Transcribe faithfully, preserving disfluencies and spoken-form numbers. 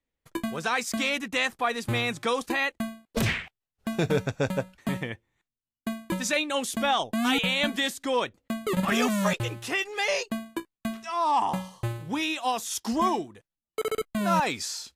Was I scared to death by this man's ghost hat? This ain't no spell. I am this good. Are you freaking kidding me? Oh, we are screwed. Nice.